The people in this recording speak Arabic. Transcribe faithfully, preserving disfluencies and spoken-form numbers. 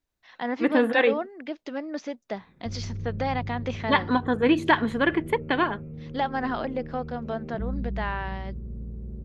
انا في بتهزري؟ بنطلون جبت منه ستة، انت مش هتصدقي انا كان عندي لا خلل. ما تهزريش، لا مش لدرجة ستة بقى. لا، ما انا هقول لك، هو كان بنطلون بتاع